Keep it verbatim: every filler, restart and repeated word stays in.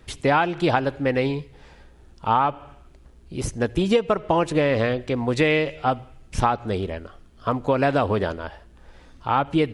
इश्तियाल की हालत में नहीं, आप इस नतीजे पर पहुंच गए हैं कि मुझे अब साथ नहीं रहना, हमको अलहदा हो जाना है। आप ये